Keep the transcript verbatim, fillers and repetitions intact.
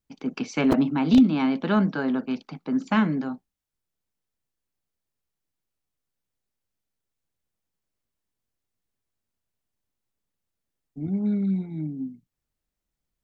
este, que sea la misma línea de pronto de lo que estés pensando. Mm.